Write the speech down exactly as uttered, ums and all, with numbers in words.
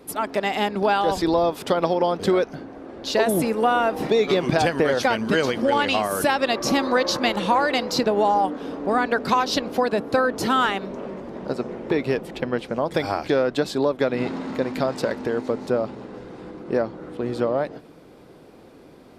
It's not going to end well. Jesse Love trying to hold on to it. Jesse Ooh, Love. Big impact Tim there. Richmond got really, twenty-seven really hard. of Tim Richmond hard into the wall. We're under caution for the third time. That's a big hit for Tim Richmond. I don't think uh, Jesse Love got any, got any contact there, but uh, yeah, hopefully he's all right.